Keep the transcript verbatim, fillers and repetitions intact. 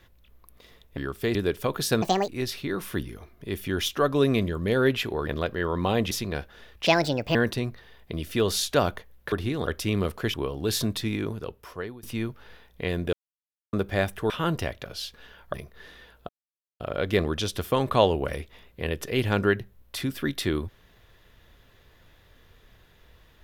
Your faith that Focus on the Family is here for you. If you're struggling in your marriage, or, and let me remind you, seeing a challenge in your parenting and you feel stuck, Healing, our team of Christians will listen to you, they'll pray with you, and they'll on the path toward contact us. Uh, again, we're just a phone call away, and it's eight hundred, two three two